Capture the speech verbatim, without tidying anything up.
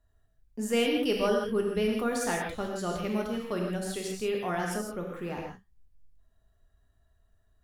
যেন কেৱল ভোটবেংকৰ স্বাৰ্থত যধে মধে সৈন্য সৃষ্টিৰ অৰাজক প্ৰক্ৰিয়া